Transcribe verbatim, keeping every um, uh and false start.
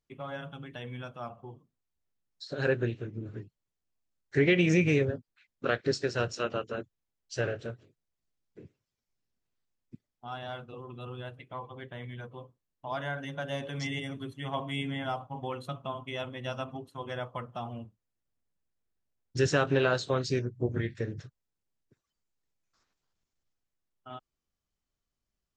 दिखाओ यार, कभी टाइम मिला तो आपको। अरे बिल्कुल बिल्कुल। क्रिकेट इजी गेम है, प्रैक्टिस के साथ साथ आता है, अच्छा रहता है। हाँ यार, जरूर जरूर यार, सिखाओ कभी टाइम मिला तो। और यार देखा जाए तो मेरी एक दूसरी हॉबी मैं आपको बोल सकता हूँ कि यार मैं ज्यादा बुक्स वगैरह पढ़ता हूँ। जैसे आपने लास्ट कौन सी बुक रीड करी थी?